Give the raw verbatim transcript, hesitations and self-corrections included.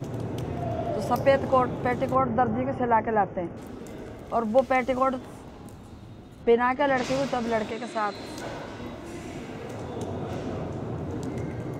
तो सफ़ेद coat petticoat दर्जी के सिला के लाते हैं और वो पेटीकोट पहना के लड़के को तब लड़के के साथ